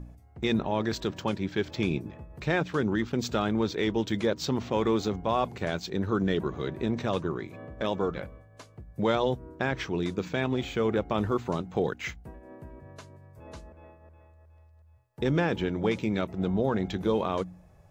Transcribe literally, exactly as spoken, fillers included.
In August of twenty fifteen, Catherine Riefenstein was able to get some photos of bobcats in her neighborhood in Calgary, Alberta. Well, actually the family showed up on her front porch. Imagine waking up in the morning to go out,